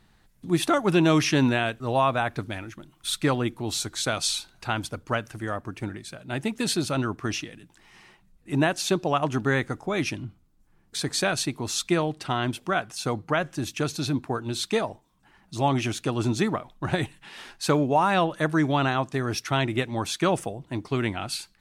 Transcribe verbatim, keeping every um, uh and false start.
We start with the notion that the law of active management, skill equals success times the breadth of your opportunity set. And I think this is underappreciated. In that simple algebraic equation, success equals skill times breadth. So breadth is just as important as skill, as long as your skill isn't zero, right? So while everyone out there is trying to get more skillful, including us,